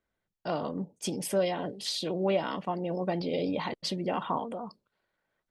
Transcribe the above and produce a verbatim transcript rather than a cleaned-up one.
呃景色呀、食物呀方面，我感觉也还是比较好的。